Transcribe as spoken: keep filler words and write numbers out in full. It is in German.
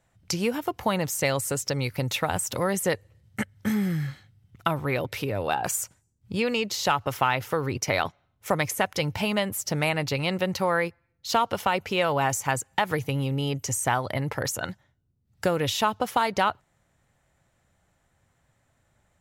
Do you have a point of sale system you can trust, or is it a real P O S? You need Shopify for retail. From accepting payments to managing inventory, Shopify P O S has everything you need to sell in person. Go to Shopify dot com.